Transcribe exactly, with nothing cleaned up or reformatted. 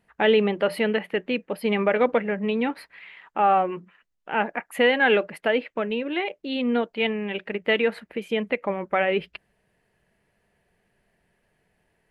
alimentación de este tipo. Sin embargo, pues los niños am, a- acceden a lo que está disponible y no tienen el criterio suficiente como para